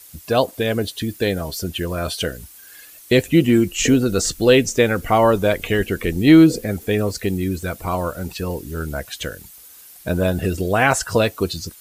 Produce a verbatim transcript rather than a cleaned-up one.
dealt damage to Thanos since your last turn. If you do, choose a displayed standard power that character can use, and Thanos can use that power until your next turn. And then his last click, which is